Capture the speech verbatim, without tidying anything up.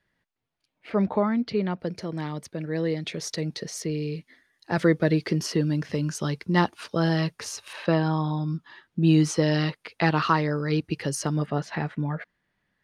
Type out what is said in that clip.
From quarantine up until now, it's been really interesting to see everybody consuming things like Netflix, film, music at a higher rate because some of us have more